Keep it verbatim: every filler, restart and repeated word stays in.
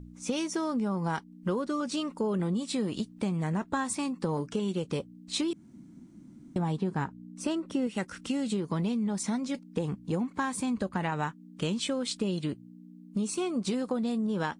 製造業が労働人口の にじゅういってんななパーセント を受け入れて首位はいるが、せんきゅうひゃくきゅうじゅうごねんの さんじゅってんよんパーセント からは減少している。にせんじゅうごねんには